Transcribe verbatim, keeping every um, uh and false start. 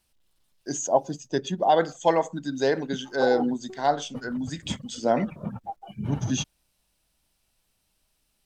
ist auch wichtig, der Typ arbeitet voll oft mit demselben äh, musikalischen äh, Musiktypen zusammen. Ludwig